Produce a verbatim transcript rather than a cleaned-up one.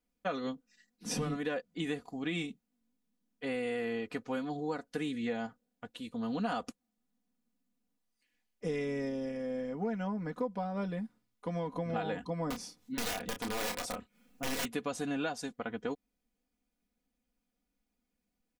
algo. Bueno, Sí. mira, y descubrí eh, que podemos jugar trivia aquí, como en una app. Eh, bueno, me copa, dale. ¿Cómo, cómo, Vale, cómo es? mira, ya te lo voy a pasar. Aquí te pasé el enlace para que te